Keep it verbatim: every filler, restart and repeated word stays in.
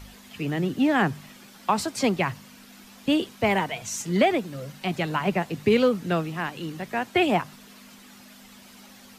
kvinderne i Iran. Og så tænkte jeg, det batter da slet ikke noget, at jeg liker et billede, når vi har en, der gør det her.